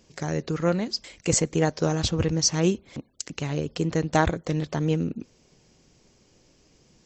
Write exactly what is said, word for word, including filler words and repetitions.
de turrones, que se tira toda la sobremesa ahí, que hay que intentar tener también